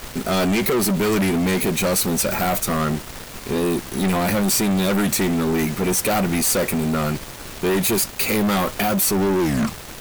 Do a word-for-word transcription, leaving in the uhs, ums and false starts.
Uh, Nico's ability to make adjustments at halftime, uh, you know, I haven't seen every team in the league, but it's got to be second to none. They just came out absolutely